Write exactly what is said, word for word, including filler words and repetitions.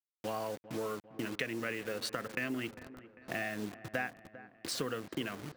while we're, you know, getting ready to start a family. And that sort of, you know,